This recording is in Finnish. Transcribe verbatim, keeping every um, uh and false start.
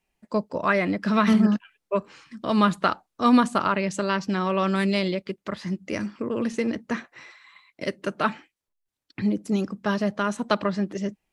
koko ajan, joka vähentää mm-hmm. omasta, omassa arjessa läsnäoloa noin neljäkymmentä prosenttia. Luulisin, että, että tota, nyt niin kuin pääsee taas sataprosenttisesti